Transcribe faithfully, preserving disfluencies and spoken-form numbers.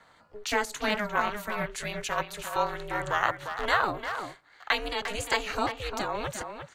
just wait around for your dream job to fall in your lap. No, I mean, at least I hope you don't.